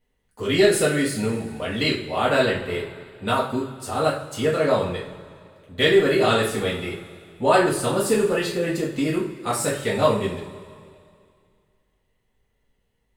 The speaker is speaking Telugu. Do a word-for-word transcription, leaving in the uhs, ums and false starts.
కొరియర్ సర్వీస్ను మళ్ళీ వాడాలంటే నాకు చాలా చీదరగా ఉంది. డెలివరీ ఆలస్యమైంది, వాళ్ళు సమస్యను పరిష్కరించే తీరు అసహ్యంగా ఉండింది.